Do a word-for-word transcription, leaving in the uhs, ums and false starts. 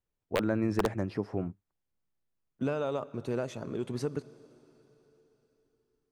ولا ننزل احنا نشوفهم؟ لا لا لا، ما تقلقش يا عم، الاتوبيسات